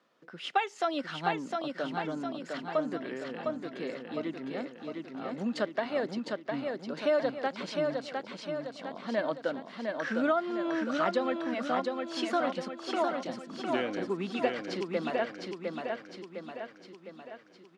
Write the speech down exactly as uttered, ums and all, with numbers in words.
그 휘발성이 강한 휘발성이 강한 사건들을 사건들을 예를 들면 예를 들면 뭉쳤다 헤어지 뭉쳤다 헤어지 헤어졌다 다시 헤어졌다 다시 헤어졌다 하는 어떤 하는 그런 과정을 통해서 과정을 시선을 계속 끌어오지 않습니까? 그리고 위기가 닥칠 때마다 닥칠 때마다 닥칠 때마다 닥칠 때마다